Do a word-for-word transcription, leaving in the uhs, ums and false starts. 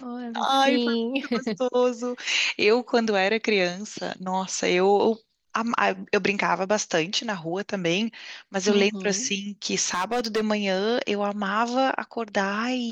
Olha, Ai, foi sim. muito gostoso. Eu, quando era criança, nossa, eu, am- a- eu brincava bastante na rua também, mas eu lembro Uhum. assim que sábado de manhã eu amava acordar